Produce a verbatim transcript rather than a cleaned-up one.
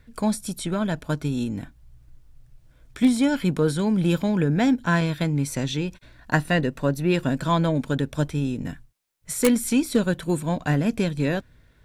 constituant la protéine. Plusieurs ribosomes liront le même A R N messager afin de produire un grand nombre de protéines. Celles-ci se retrouveront à l'intérieur